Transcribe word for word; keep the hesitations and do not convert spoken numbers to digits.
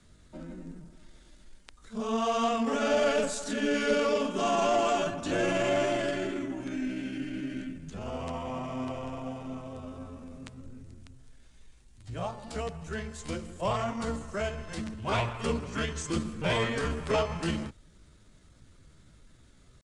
Comrades, till the day we die. Yocto drinks with Farmer Frederick. Yocto drinks with Mayor Frederick.